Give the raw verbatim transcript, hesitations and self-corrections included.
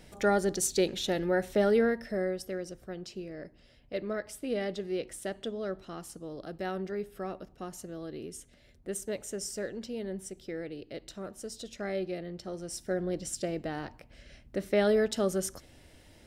draws a distinction. Where failure occurs, there is a frontier. It marks the edge of the acceptable or possible, a boundary fraught with possibilities. This mixes certainty and insecurity. It taunts us to try again and tells us firmly to stay back. The failure tells us